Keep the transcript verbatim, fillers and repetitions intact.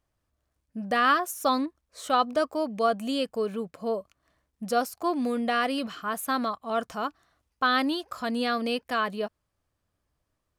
दा सङ शब्दको बदलिएको रूप हो जसको मुन्डारी भाषामा अर्थ पानी खन्याउने कार्य।